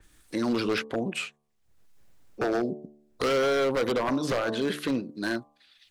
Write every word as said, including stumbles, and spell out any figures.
em um dos dois pontos, ou uh, vai virar uma amizade, enfim, né?